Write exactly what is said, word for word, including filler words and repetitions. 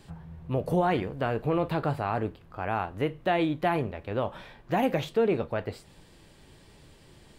もう怖いよ。だからこの高さあるから絶対痛いんだけど、誰か一人がこうやって